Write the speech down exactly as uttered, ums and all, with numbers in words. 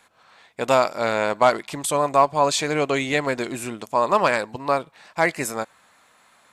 Ya da e, ba- kimse ondan daha pahalı şeyler yiyordu, o yiyemedi, üzüldü falan ama yani bunlar herkesin